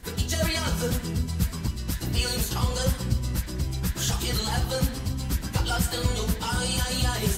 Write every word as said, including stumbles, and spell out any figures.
Jerry Allen, feeling stronger. Shock eleven, got lost in your eye, eye, eyes.